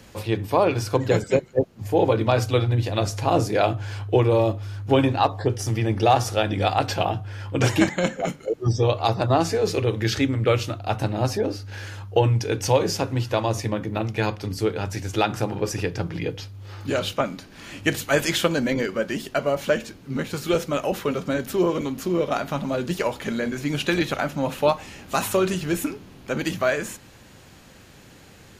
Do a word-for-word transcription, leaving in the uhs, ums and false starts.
Auf jeden Fall, das kommt ja sehr selten vor, weil die meisten Leute nämlich Anastasia oder wollen ihn abkürzen wie einen Glasreiniger Atta. Und das geht also so Athanasius oder geschrieben im Deutschen Athanasius. Und äh, Zeus hat mich damals jemand genannt gehabt und so hat sich das langsam aber sicher etabliert. Ja, spannend. Jetzt weiß ich schon eine Menge über dich, aber vielleicht möchtest du das mal aufholen, dass meine Zuhörerinnen und Zuhörer einfach nochmal dich auch kennenlernen. Deswegen stell dich doch einfach mal vor, was sollte ich wissen, damit ich weiß,